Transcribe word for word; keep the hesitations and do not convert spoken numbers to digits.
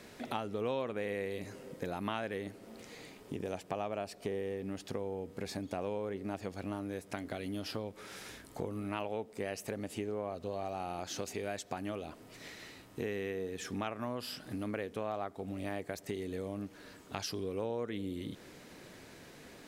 Al dolor de, de la madre y de las palabras que nuestro presentador Ignacio Fernández, tan cariñoso, con algo que ha estremecido a toda la sociedad española. Eh, sumarnos, en nombre de toda la comunidad de Castilla y León, a su dolor y